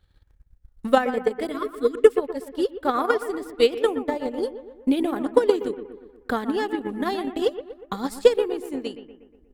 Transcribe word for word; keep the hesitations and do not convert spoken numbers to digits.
వాళ్ళ దగ్గర ఫోర్డ్ ఫోకస్కి కావలసిన స్పేర్లు ఉంటాయని నేను అనుకోలేదు, కానీ అవి ఉన్నాయంటే ఆశ్చర్యమేసింది.